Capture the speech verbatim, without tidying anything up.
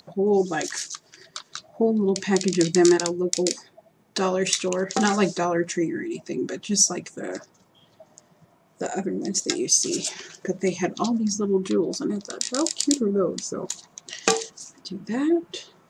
whole like whole little package of them at a local dollar store. Not like Dollar Tree or anything, but just like the the other ones that you see. But they had all these little jewels, and I thought, how cute are those? So do that.